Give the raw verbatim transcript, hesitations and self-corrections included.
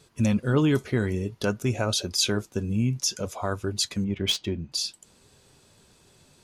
In an earlier period, Dudley House had served the needs of Harvard's commuter students.